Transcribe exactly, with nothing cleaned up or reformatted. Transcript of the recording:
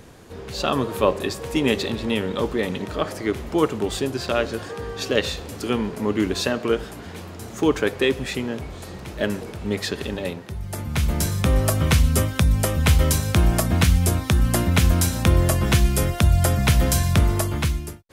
Samengevat is de Teenage Engineering O P één een krachtige portable synthesizer slash drum module sampler, four track tape machine en mixer in één.